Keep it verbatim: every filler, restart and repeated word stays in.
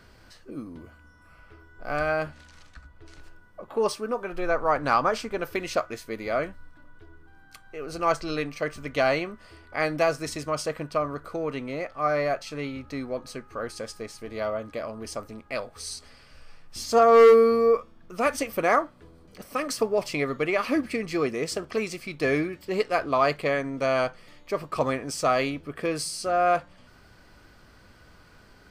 two. Uh, of course, we're not going to do that right now. I'm actually going to finish up this video. It was a nice little intro to the game, and as this is my second time recording it, I actually do want to process this video and get on with something else. So, that's it for now. Thanks for watching, everybody. I hope you enjoyed this, and please, if you do, hit that like and uh, drop a comment and say, because... Uh,